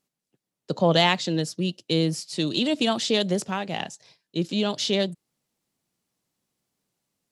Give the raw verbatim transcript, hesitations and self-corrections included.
the call to action this week is to, even if you don't share this podcast, if you don't share